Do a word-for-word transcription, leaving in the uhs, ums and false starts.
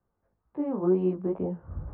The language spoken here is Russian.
ты выбери